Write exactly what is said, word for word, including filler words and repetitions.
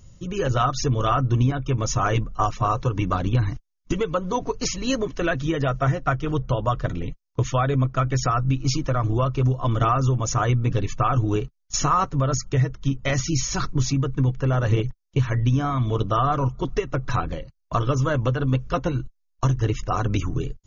भी अजाब से मुराद दुनिया के मसाइब, आफात और बीमारियां हैं जिनमें बंदों को इसलिए मुब्तला किया जाता है ताकि वो तौबा कर लें। कुफार मक्का के साथ भी इसी तरह हुआ कि वो अमराज और मसाइब में गिरफ्तार हुए, सात बरस कहत की ऐसी सख्त मुसीबत में मुब्तला रहे कि हड्डियां, मुर्दार और कुत्ते तक खा गए और गज़वा बदर में कत्ल और गिरफ्तार भी हुए।